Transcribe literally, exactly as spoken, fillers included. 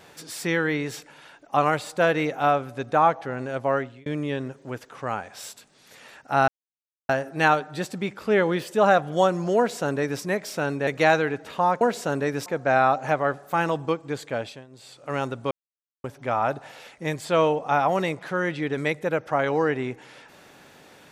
series on our study of the doctrine of our union with Christ. Uh, now, just to be clear, we still have one more Sunday, this next Sunday, gather to talk more Sunday, this about, have our final book discussions around the book with God. And so uh, I want to encourage you to make that a priority.